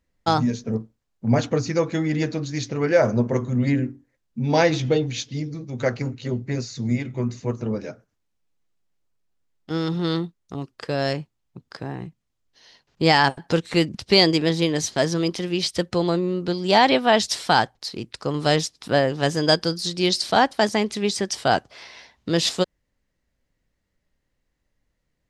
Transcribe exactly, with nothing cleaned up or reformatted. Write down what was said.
todos os Ah, dias. tra- O mais parecido ao que eu iria todos os dias trabalhar. Não procuro ir mais bem vestido do que aquilo que eu penso ir quando for trabalhar. uhum, ok, ok. Yeah, porque depende, imagina, se faz uma entrevista para uma imobiliária, vais de fato. E tu, como vais, vai- vais andar todos os dias de fato, vais à entrevista de fato. Mas se for